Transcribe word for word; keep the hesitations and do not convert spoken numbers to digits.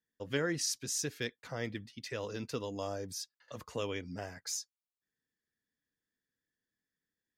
a very specific kind of detail into the lives of Chloe and Max.